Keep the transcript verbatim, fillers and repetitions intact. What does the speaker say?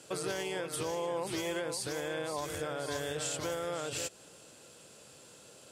روزه تو میرسه آخرش بش